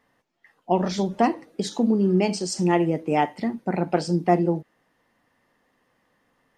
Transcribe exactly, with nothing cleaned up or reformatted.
El resultat és com un immens escenari de teatre per representar-hi algú.